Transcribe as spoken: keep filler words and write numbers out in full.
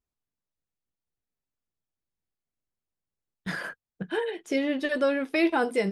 其实这都是非常简